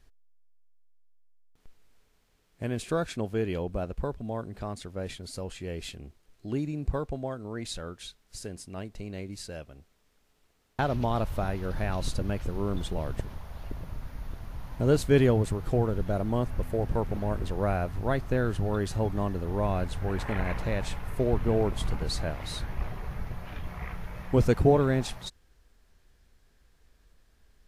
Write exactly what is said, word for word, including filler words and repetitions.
An instructional video by the Purple Martin Conservation Association, leading purple martin research since nineteen eighty-seven. How to modify your house to make the rooms larger. Now this video was recorded about a month before purple martins arrived. Right there is where he's holding onto the rods where he's going to attach four gourds to this house. With a quarter inch